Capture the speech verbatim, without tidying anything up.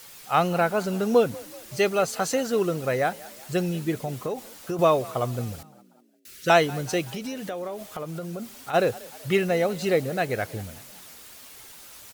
आं रागा जोंदोंमोन जेब्ला सासे जौ लोंग्राया जोंनि बिरखंखौ गोबाव खालामदोंमोन, जाय मोनसे गिदिर दावराव खालामदोंमोन आरो बिरनायाव जिरायनो नागिराखैमोन।